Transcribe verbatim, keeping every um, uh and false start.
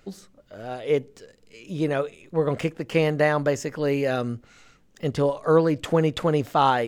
Uh, it, you know, we're going to kick the can down basically um, until early twenty twenty-five.